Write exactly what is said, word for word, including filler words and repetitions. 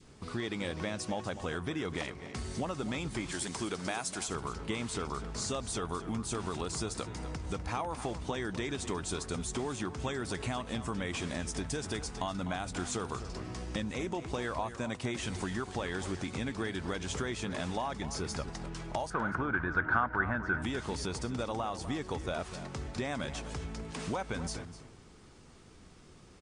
Creating an advanced multiplayer video game. One of the main features include a master server, game server, sub-server, and serverless system. The powerful player data storage system stores your player's account information and statistics on the master server. Enable player authentication for your players with the integrated registration and login system. Also included is a comprehensive vehicle system that allows vehicle theft, damage, weapons,